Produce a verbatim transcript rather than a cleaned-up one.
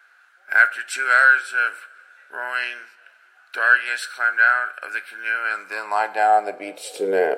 After two hours of rowing, Darius climbed out of the canoe and then lied down on the beach to nap.